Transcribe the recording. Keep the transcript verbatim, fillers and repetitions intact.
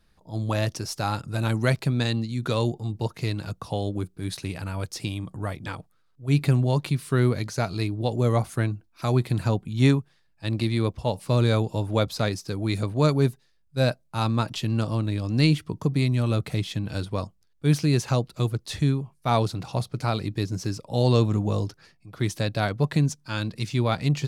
on where to start, then I recommend you go and book in a call with Boostly and our team right now. We can walk you through exactly what we're offering, how we can help you, and give you a portfolio of websites that we have worked with that are matching not only your niche, but could be in your location as well. Boostly has helped over two thousand hospitality businesses all over the world increase their direct bookings. And if you are interested